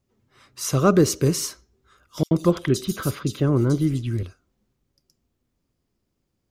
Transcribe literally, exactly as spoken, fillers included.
Sarah Bespes remporte le titre africain en individuel.